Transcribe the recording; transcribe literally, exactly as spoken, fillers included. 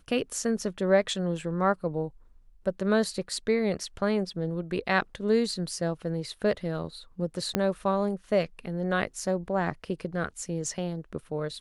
Kate's sense of direction was remarkable, but the most experienced plainsman would be apt to lose himself in these foothills, with the snow falling thick and the night so black he could not see his hand before his